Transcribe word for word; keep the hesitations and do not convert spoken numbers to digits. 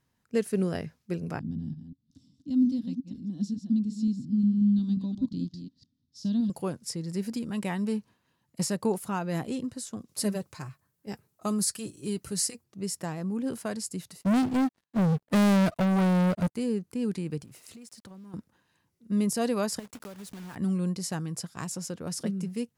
lidt finde ud af, hvilken vej man er. Jamen, det er rigtigt. Men altså, man kan sige, når man går på date, så er der jo grund til det. Det er, fordi man gerne vil altså, gå fra at være en person til at være et par. Ja. Og måske øh, på sigt, hvis der er mulighed for det, stifte familie. Mm. Øh, og og det, det er jo det, hvad de fleste drømmer om. Men så er det jo også rigtig godt, hvis man har nogenlunde det samme interesser, så er det også rigtig mm. vigtigt,